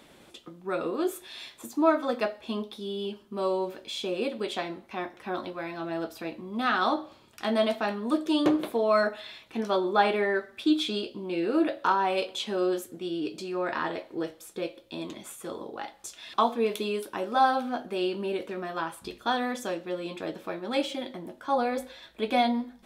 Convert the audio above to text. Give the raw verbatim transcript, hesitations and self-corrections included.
Rose. So it's more of like a pinky mauve shade, which I'm currently wearing on my lips right now. And then if I'm looking for kind of a lighter peachy nude, I chose the Dior Addict lipstick in Silhouette. All three of these I love. They made it through my last declutter, so I really enjoyed the formulation and the colors. But again,